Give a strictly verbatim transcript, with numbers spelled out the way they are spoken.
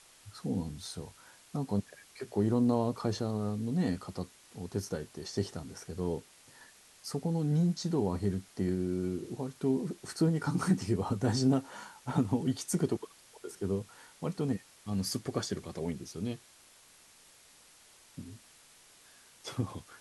そうなんですよ。なんかね、結構いろんな会社のね、方をお手伝いってしてきたんですけど、そこの認知度を上げるっていう、割と普通に考えていけば大事な、あの、行き着くところだと思うんですけど、割とね、あの、すっぽかしてる方多いんですよね。うん。そう。